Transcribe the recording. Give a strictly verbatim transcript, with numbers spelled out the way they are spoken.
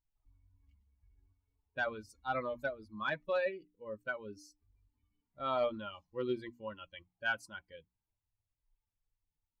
That was, I don't know if that was my play or if that was, oh no, we're losing four nothing. That's not good.